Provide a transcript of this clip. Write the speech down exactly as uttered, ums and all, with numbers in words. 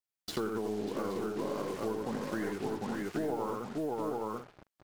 circle of uh, four point three to four point four,